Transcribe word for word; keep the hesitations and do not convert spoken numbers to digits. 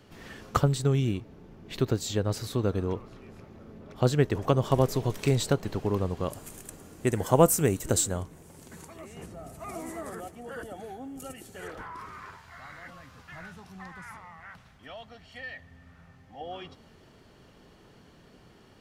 感じのいい人たちじゃなさそうだけど、初めて他の派閥を発見したってところなのか。いやでも派閥名言ってたしな。